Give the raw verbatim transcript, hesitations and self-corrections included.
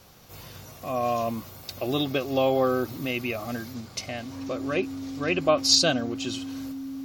Um, a little bit lower, maybe one hundred ten, but right right about center, which is